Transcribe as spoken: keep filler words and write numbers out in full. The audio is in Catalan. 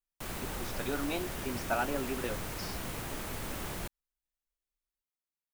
i posteriorment d'instal·lar-hi el LibreOffice.